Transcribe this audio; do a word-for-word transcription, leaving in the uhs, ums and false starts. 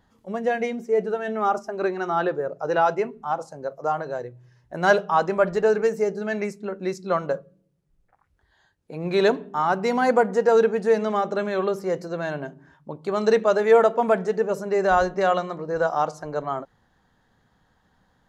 ഉമ്മൻചാണ്ടിയും C H ഉദയനും R Shankar ഇങ്ങനെ നാല് പേർ. അതിലാദ്യം ആർ ശങ്കർ, അതാണ് കാര്യം. എന്നാൽ ആദ്യം ബഡ്ജറ്റ് അവതരിപ്പിച്ച സി എച്ച് ഉദയൻ ലിസ്റ്റിൽ ലിസ്റ്റിലുണ്ട് എങ്കിലും ആദ്യമായി ബഡ്ജറ്റ് അവതരിപ്പിച്ചു എന്ന് മാത്രമേ ഉള്ളൂ സി എച്ച് ഉദയന്. മുഖ്യമന്ത്രി പദവിയോടൊപ്പം ബഡ്ജറ്റ് പ്രസന്റ് ചെയ്ത ആദ്യത്തെ ആളെന്ന പ്രത്യേകത ആർ ശങ്കറിനാണ്.